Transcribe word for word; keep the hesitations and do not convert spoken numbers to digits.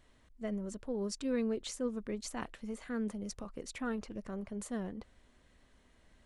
Then there was a pause, during which Silverbridge sat with his hands in his pockets, trying to look unconcerned.